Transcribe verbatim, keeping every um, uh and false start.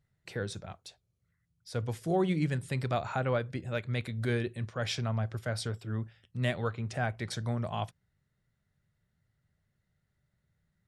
cares about. So before you even think about how do I be, like make a good impression on my professor through networking tactics or going to office,